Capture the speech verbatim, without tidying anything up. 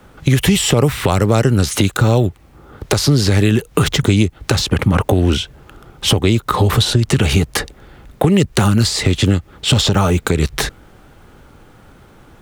یُتھُے سۄرُپھ وارٕ وارٕ نزدیٖک آو تسٕنز زہریلہٕ أچھ گٔیہِ تس پٮ۪ٹھ مرکوٗز۔ سۄ گٔیہِ خوفہٕ سۭتۍ رٔہِتھ، کُنہِ تانس ہیچ نہٕ سۄسراے کٔرِتھ۔